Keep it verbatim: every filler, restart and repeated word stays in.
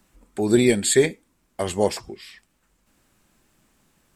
Podrien ser els boscos.